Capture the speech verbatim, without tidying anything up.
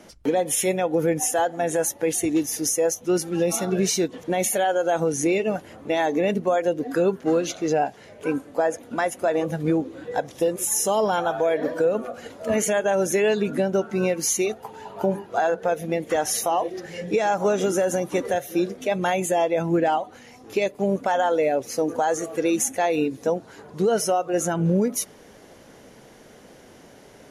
Agradecendo ao governo do estado, mas as parcerias de sucesso, doze milhões sendo investidos na estrada da Roseiro, né, a grande borda do campo hoje, que já tem quase mais de quarenta mil habitantes só lá na borda do campo. Então a estrada da Roseiro ligando ao Pinheiro Seco, com pavimento de asfalto, e a rua José Zanqueta Filho, que é mais área rural, que é com um paralelo, são quase três quilômetros. Então, duas obras há muitos